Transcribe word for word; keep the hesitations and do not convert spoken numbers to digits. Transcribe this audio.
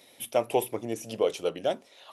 üstten tost makinesi gibi açılabilen